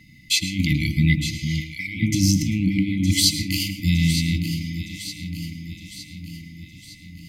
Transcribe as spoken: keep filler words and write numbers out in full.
şey geliyor hani bir diziden böyle yüksek e,